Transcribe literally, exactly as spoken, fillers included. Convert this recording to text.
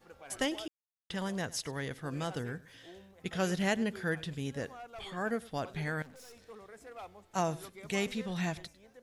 Thank you for telling that story of her mother, because it hadn't occurred to me that part of what parents of gay people have to